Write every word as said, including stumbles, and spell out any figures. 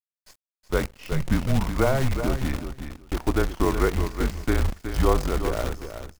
و کی به او رأی داده که خودش را رئیس صنف جا زده است؟